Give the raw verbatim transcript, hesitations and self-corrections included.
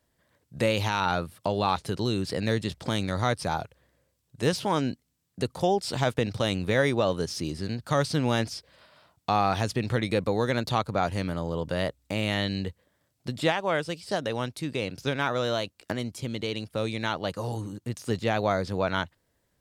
they have a lot to lose, and they're just playing their hearts out. This one, the Colts have been playing very well this season. Carson Wentz uh, has been pretty good, but we're going to talk about him in a little bit. And the Jaguars, like you said, they won two games. They're not really like an intimidating foe. You're not like, oh, it's the Jaguars or whatnot.